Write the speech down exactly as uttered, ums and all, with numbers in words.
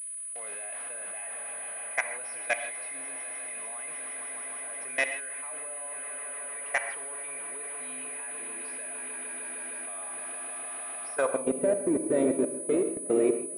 or that, uh, that catalyst, there's actually two in line uh, to measure how well the cats are working with the AdBlue setup. Um, so when you test these things, it's basically